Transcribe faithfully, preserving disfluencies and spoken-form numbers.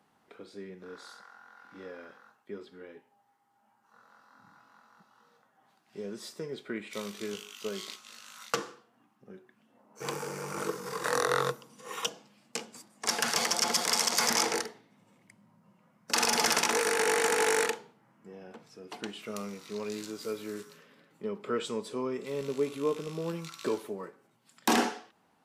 pussy in this. Yeah, feels great. Yeah, this thing is pretty strong too. It's like, look. Yeah, so it's pretty strong. If you want to use this as your, you know, personal toy and to wake you up in the morning, go for it.